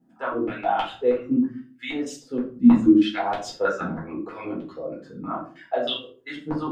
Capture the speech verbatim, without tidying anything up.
darüber nachdenken, wie es zu diesem Staatsversagen kommen konnte. Also ich versuche